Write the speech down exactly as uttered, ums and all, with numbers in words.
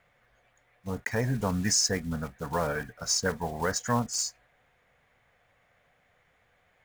Located on this segment of the road are several restaurants.